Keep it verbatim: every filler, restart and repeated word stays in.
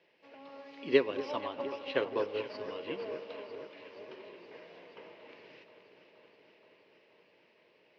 ఇదే వారి సమాధి, శరత్ బాబు గారి సమాధి.